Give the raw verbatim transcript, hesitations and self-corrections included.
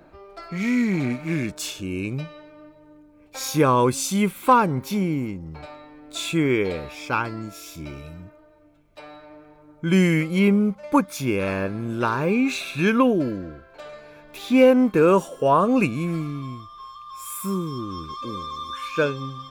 日日晴。小溪泛尽却山行。绿阴不减来时路，添得黄鹂四五声。